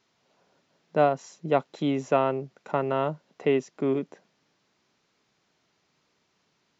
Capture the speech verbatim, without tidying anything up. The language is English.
does Yakizakana taste good